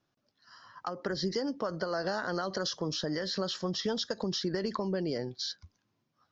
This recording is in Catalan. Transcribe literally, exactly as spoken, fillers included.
El president pot delegar en altres consellers les funcions que consideri convenients.